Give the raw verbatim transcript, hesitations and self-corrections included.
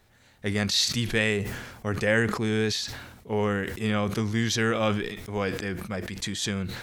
against Stipe or Derek Lewis or, you know, the loser of what, it might be too soon,